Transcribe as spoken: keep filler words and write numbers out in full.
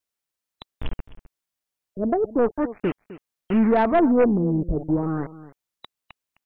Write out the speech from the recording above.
Yɛbɛto ɔsi nduaba yie ma nipadua no.